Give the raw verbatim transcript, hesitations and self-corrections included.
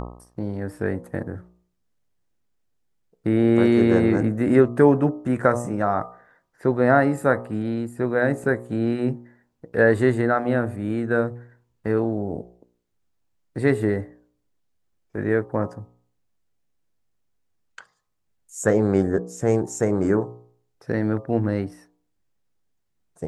Sim, eu sei, entendo. Tá entendendo, E, e, né? de- e o teu do pica assim, ah, se eu ganhar isso aqui, se eu ganhar isso aqui, é G G na minha vida, eu. G G, seria quanto? Cem mil, cem cem mil. Cem mil por mês.